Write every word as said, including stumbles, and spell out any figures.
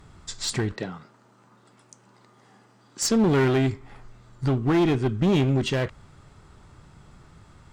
straight down. Similarly, the weight of the beam, which acts